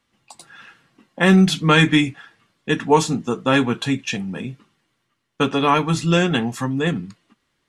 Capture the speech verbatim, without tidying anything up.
And maybe it wasn't that they were teaching me, but that I was learning from them.